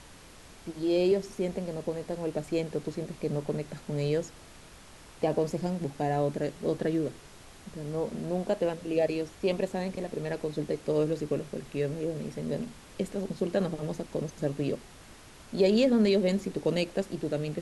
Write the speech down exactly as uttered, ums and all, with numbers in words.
Si ellos sienten que no conectan con el paciente o tú sientes que no conectas con ellos, te aconsejan buscar a otra, otra ayuda. O sea, no, nunca te van a obligar. Ellos siempre saben que la primera consulta y todos los psicólogos con los que yo me he ido me dicen, bueno, esta consulta nos vamos a conocer tú y yo. Y ahí es donde ellos ven si tú conectas y tú también te